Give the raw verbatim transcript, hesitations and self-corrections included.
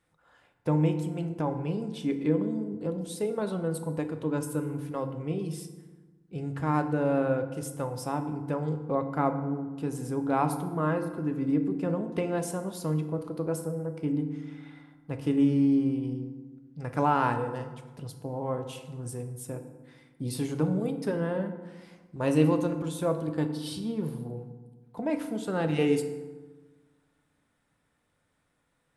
Então, meio que mentalmente, eu não, eu não sei mais ou menos quanto é que eu tô gastando no final do mês em cada questão, sabe? Então, eu acabo que às vezes eu gasto mais do que eu deveria porque eu não tenho essa noção de quanto que eu tô gastando naquele, naquele, naquela área, né? Tipo, transporte, lazer, etcétera. E isso ajuda muito, né? Mas aí, voltando pro seu aplicativo, como é que funcionaria isso?